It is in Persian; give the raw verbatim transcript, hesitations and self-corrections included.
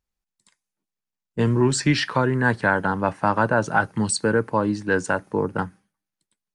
امروز هیچ کاری نکردم و فقط از اتمسفر پاییز لذت بردم.